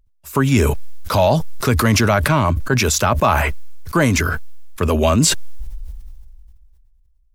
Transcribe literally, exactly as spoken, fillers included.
For you. Call, click Grainger dot com, or just stop by. Grainger, for the ones